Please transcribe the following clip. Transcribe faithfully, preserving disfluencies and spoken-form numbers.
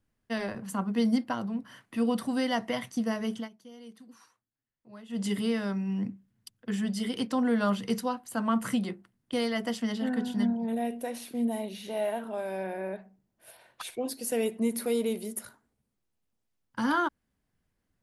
Heu, c'est un peu pénible, pardon, puis retrouver la paire qui va avec laquelle et tout. Ouf. Ouais, je dirais, hem, je dirais étendre le linge. Et toi? Ça m'intrigue. Quelle est la tâche ménagère que tu n'aimes pas? Euh, la tâche ménagère, euh, je pense que ça va être nettoyer les vitres. Ah!